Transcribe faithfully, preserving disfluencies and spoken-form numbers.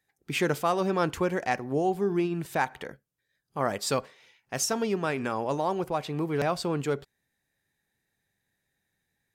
Be sure to follow him on Twitter at Wolverine Factor. Alright, so as some of you might know, along with watching movies, I also enjoy